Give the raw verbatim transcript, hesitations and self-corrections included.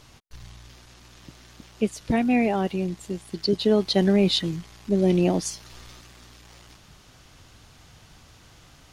Its primary audience is the digital generation, millennials.